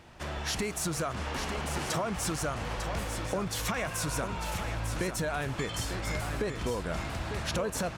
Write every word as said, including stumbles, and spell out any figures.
Steht zusammen, träumt zusammen und feiert zusammen. Bitte ein Bit. Bitburger. Stolzer